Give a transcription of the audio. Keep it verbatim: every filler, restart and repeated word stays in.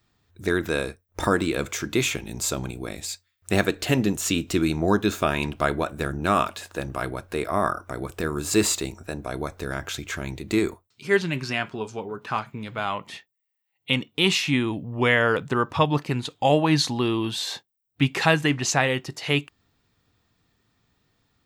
They're the party of tradition in so many ways. They have a tendency to be more defined by what they're not than by what they are, by what they're resisting than by what they're actually trying to do. Here's an example of what we're talking about. An issue where the Republicans always lose because they've decided to take